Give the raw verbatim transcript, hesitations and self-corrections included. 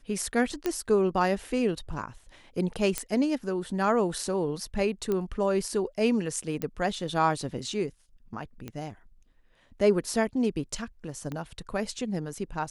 He skirted the school by a field path, in case any of those narrow souls paid to employ so aimlessly the precious hours of his youth might be there. They would certainly be tactless enough to question him as he passed